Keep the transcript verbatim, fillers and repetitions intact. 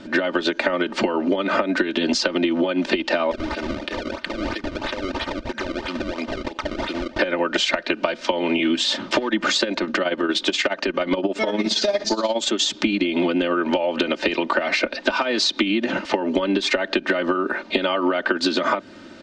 Drivers accounted for one hundred seventy-one fatalities and were distracted by phone use. forty percent of drivers distracted by mobile phones were also speeding when they were involved in a fatal crash. The highest speed for one distracted driver in our records is one hundred.